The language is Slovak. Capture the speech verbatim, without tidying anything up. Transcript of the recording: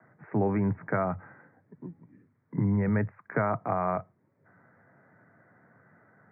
Slovinska, Nemecka a